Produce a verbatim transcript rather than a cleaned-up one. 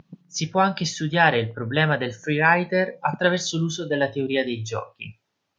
Si può anche studiare il problema del freerider attraverso l'uso della teoria dei giochi.